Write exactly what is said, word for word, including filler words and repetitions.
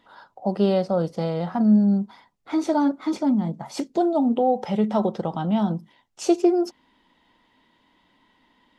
거기에서 이제 한, 한 시간, 한 시간이 아니다. 십 분 정도 배를 타고 들어가면 치진